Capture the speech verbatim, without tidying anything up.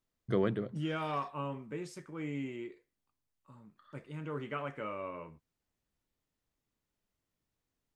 Go into it. Yeah, um, basically, um, like Andor, he got like a